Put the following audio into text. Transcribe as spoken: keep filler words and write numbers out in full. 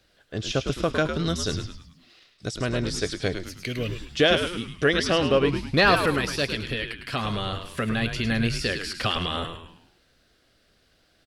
And shut the fuck up and listen. That's my ninety-six pick. That's a good one. Jeff, bring us home, Bubby. Now for my second pick, comma, from nineteen ninety-six, comma.